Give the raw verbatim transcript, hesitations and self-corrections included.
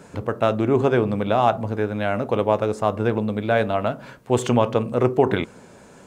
ബന്ധപ്പെട്ട ദുരൂഹതയൊന്നുമില്ല, ആത്മഹത്യ തന്നെയാണ്, കൊലപാതക സാധ്യതകളൊന്നുമില്ല എന്നാണ് പോസ്റ്റ്മോർട്ടം റിപ്പോർട്ടിൽ